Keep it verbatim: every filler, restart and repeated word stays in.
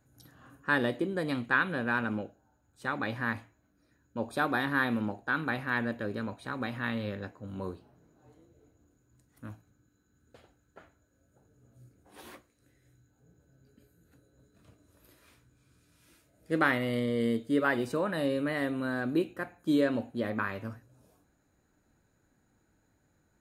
hai lẻ chín ta nhân tám là ra là một sáu bảy hai. một sáu bảy hai mà một tám bảy hai ta trừ cho một sáu bảy hai này là cùng mười. Cái bài này chia ba chữ số này mấy em biết cách chia một vài bài thôi.